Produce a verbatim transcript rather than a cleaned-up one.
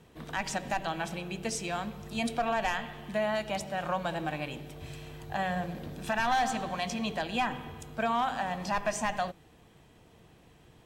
Ha acceptat la nostra invitació i ens parlarà d'aquesta Roma de Margarit. Farà la seva ponència en italià, però ens ha passat el